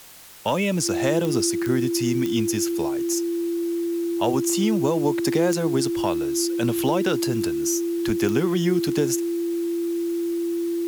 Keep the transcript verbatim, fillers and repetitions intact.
I am the head of the security team in these flights. Our team will work together with pilots and flight attendants to deliver you to destination.